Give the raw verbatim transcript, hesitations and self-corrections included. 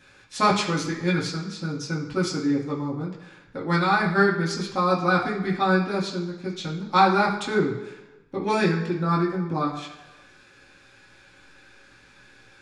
Such was the innocence and simplicity of the moment that when I heard Missus Todd laughing behind us in the kitchen, I laughed too, but William did not even blush.